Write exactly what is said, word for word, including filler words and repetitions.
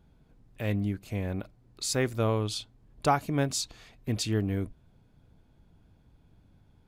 and you can save those documents into your new